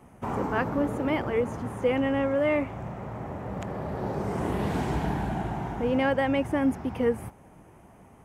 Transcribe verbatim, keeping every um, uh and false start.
It's a buck with some antlers just standing over there. But you know what, that makes sense because